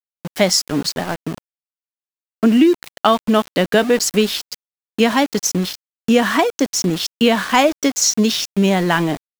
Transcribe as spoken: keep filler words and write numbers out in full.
Festungswerken. Und lügt auch noch der Goebbelswicht, ihr haltet's nicht, ihr haltet's nicht, ihr haltet's nicht mehr lange.